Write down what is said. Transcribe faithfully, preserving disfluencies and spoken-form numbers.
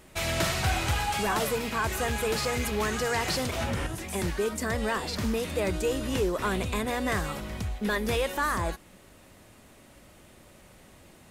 Rising pop sensations One Direction and Big Time Rush make their debut on N M L. Monday at five.